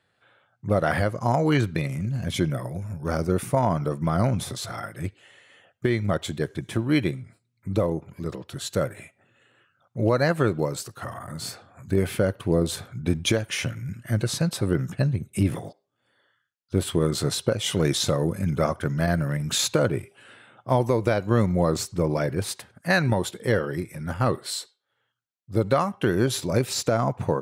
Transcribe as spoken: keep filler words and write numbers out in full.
But I have always been, as you know, rather fond of my own society, being much addicted to reading, though little to study. Whatever was the cause, the effect was dejection and a sense of impending evil. This was especially so in Doctor Mannering's study, although that room was the lightest and most airy in the house. The doctor's lifestyle